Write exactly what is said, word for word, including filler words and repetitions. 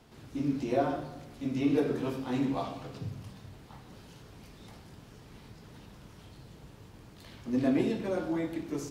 in, der, in dem der Begriff eingebracht wird. Und in der Medienpädagogik gibt es